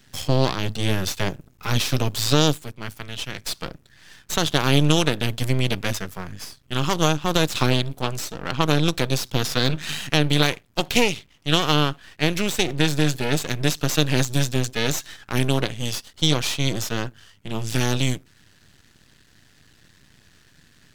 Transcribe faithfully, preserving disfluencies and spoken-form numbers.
whole idea is that I should observe with my financial expert, such that I know that they're giving me the best advice. You know, how do I how do I tie in Guanzi, right? How do I look at this person and be like, okay, you know, uh, Andrew said this, this, this, and this person has this, this, this. I know that he's he or she is a, you know, valued